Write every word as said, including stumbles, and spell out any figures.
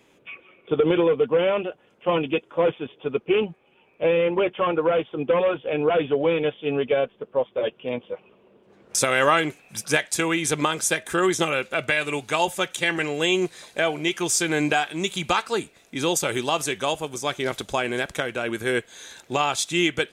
to the middle of the ground, trying to get closest to the pin. And we're trying to raise some dollars and raise awareness in regards to prostate cancer. So our own Zach Tui's amongst that crew. He's not a, a bad little golfer. Cameron Ling, Al Nicholson and uh, Nikki Buckley is also, who loves her golf. I was lucky enough to play in an APCO day with her last year. But